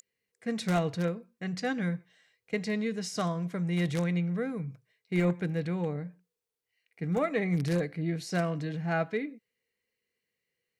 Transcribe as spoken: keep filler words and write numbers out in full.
Contralto and tenor continue the song from the adjoining room. He opened the door. Good morning, Dick. You sounded happy.